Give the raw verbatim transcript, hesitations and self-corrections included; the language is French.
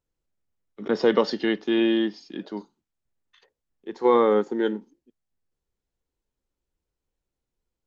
Donc la cybersécurité et tout. Et toi, euh, Samuel?